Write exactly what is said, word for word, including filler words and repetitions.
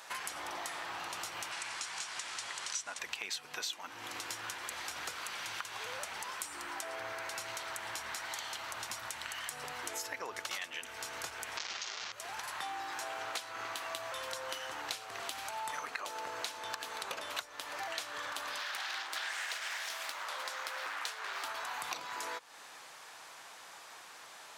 It's not the case with this one. Let's take a look at the engine. There we go.